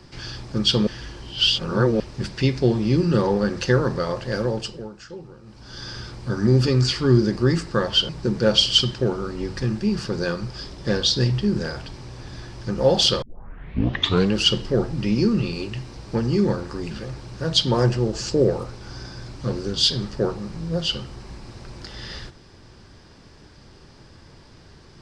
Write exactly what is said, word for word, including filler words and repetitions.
And so, if people you know and care about, adults or children, are moving through the grief process, the best supporter you can be for them as they do that. And also, what kind of support do you need when you are grieving? That's module four of this important lesson.